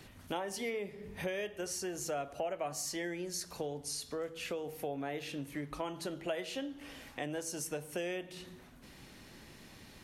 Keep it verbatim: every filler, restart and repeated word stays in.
Now, as you heard, this is uh, part of our series called Spiritual Formation Through Contemplation, and this is the third